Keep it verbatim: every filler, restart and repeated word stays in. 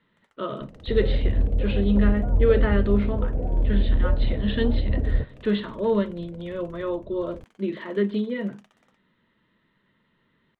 呃，这个钱就是应该，因为大家都说嘛，就是想要钱生钱，就想问问你，你有没有过理财的经验呢？